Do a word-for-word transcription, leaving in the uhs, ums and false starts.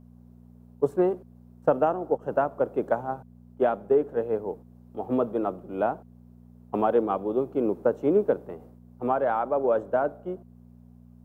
उसने सरदारों को खिताब करके कहा कि आप देख रहे हो मोहम्मद बिन अब्दुल्ला हमारे माबूदों की नुक्ताचीनी करते हैं, हमारे आबा व अजदाद की